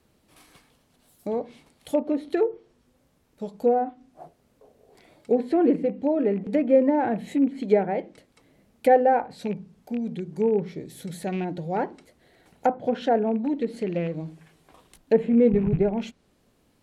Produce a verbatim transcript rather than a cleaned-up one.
Oh, trop costaud? Pourquoi? Haussant les épaules, elle dégaina un fume-cigarette, cala son coude gauche sous sa main droite, approcha l'embout de ses lèvres. « La fumée ne vous dérange pas ?